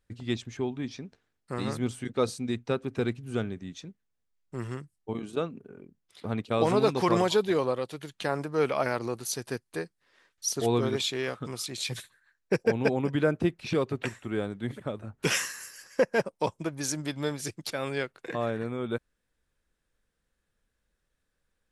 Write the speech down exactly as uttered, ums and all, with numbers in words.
geçmiş olduğu için Hı ve hı. İzmir suikastinde İttihat ve Terakki düzenlediği için Hı hı. o yüzden e, hani Ona da Kazım'ın da kurmaca parmağı diyorlar. Atatürk kendi böyle ayarladı, set etti. Sırf böyle olabilir. şey yapması için. Onu onu bilen tek kişi Atatürk'tür yani dünyada. Onda bizim bilmemiz imkanı yok. Aynen öyle.